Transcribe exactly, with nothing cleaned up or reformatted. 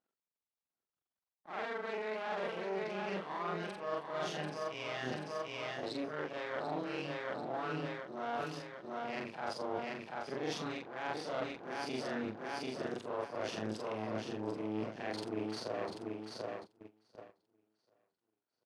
On the twelve Russians, and, and as you heard, there is only there is one left, and Castle, and Castle traditionally wraps up the season, season of the twelve Russians, and it will be next week, so, week, so, week.